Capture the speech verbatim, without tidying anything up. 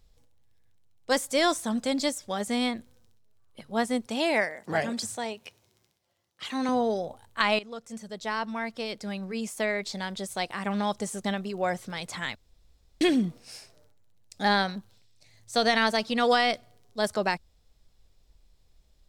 But still, something just wasn't, it wasn't there. Like, right. I'm just like, I don't know. I looked into the job market, doing research, and I'm just like, I don't know if this is going to be worth my time. um, so then I was like, you know what? Let's go back.